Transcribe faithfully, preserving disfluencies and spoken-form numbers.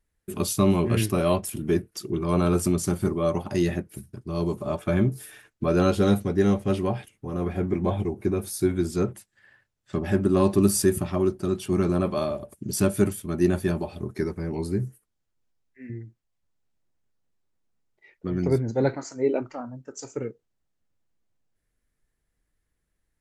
اصلا ما ببقاش امم. طايق اقعد في البيت، ولو انا لازم اسافر بقى اروح اي حته اللي هو ببقى فاهم. بعدين عشان انا في مدينه ما فيهاش بحر، وانا بحب البحر وكده في الصيف بالذات، فبحب اللي هو طول الصيف احاول الثلاث شهور اللي انا ابقى مسافر في مدينه فيها بحر وكده، فاهم قصدي؟ امم. ما انت بنز... بالنسبه لك مثلا ايه الامتع، ان انت تسافر